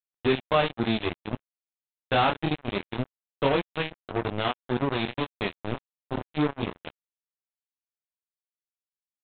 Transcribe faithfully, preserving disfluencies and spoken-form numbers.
ജൽപായ്ഗുരിയിലേക്കും ഡാർജിലിംഗിലേക്കും toy train ഓടുന്ന ഒരു railway സ്റ്റേഷനും കുർത്തിയോങ്ങിലുണ്ട്.